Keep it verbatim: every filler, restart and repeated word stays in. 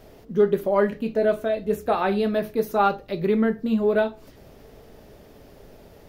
जो डिफॉल्ट की तरफ है, जिसका आईएमएफ के साथ एग्रीमेंट नहीं हो रहा।